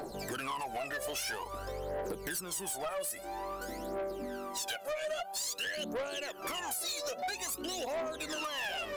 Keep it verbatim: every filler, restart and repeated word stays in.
putting on a wonderful show. The business was lousy. Step right up, step right up. Come see the biggest blowhard in the land.